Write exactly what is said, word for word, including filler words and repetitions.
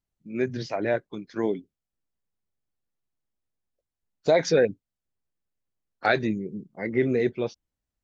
ندرس عليها كنترول. اسالك سؤال عادي، عجبنا ايه بلس؟